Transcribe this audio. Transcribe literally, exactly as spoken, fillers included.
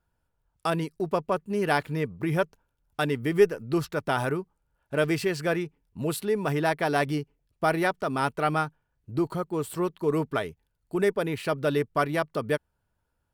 अनि उपपत्नी राख्ने बृहत् अनि विविध दुष्टताहरू र विशेष गरी मुस्लिम महिलाका लागि पर्याप्त मात्रामा दुःखको स्रोतको रूपलाई कुनै पनि शब्दले पर्याप्त व्यक्त